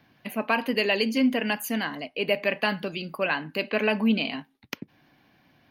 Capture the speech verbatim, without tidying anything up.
Fa parte della legge internazionale ed è pertanto vincolante per la Guinea.